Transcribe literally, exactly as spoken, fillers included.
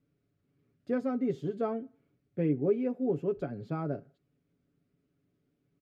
加上第十章北国耶户所斩杀的